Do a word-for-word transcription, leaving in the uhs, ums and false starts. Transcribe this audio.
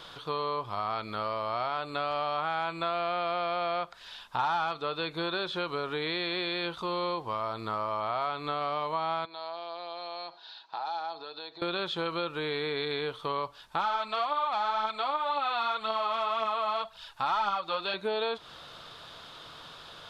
Hana, Hana, Hana, Avda de Kodesh Berichu, Hana, Hana, Hana, Avda de Kodesh Berichu, Hana, Hana, Hana, Avda de Kodesh